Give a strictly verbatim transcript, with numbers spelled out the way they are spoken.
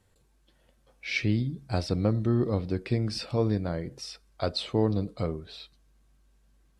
She, as a member of the King's Holy Knights, had sworn an oath.